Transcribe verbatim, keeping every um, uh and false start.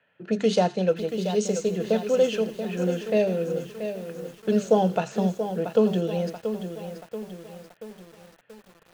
Depuis que j'ai atteint l'objectif, j'ai cessé de faire tous les jours. Je le fais euh, une fois en passant le temps de rien.